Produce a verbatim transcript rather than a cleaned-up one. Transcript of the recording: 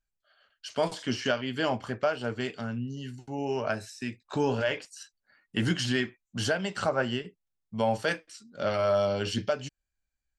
Je pense que je suis arrivé en prépa, j'avais un niveau assez correct. Et vu que je n'ai jamais travaillé, bah en fait, euh, j'ai pas dû